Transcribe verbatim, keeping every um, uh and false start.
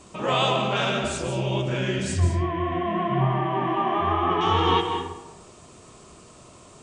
And so they sing.